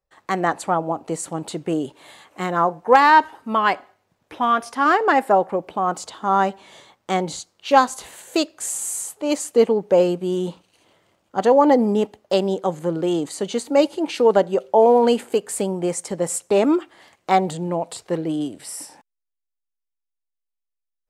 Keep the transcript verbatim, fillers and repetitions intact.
And that's where I want this one to be. And I'll grab my plant tie, my Velcro plant tie, and just fix this little baby. I don't want to nip any of the leaves. So just making sure that you're only fixing this to the stem and not the leaves.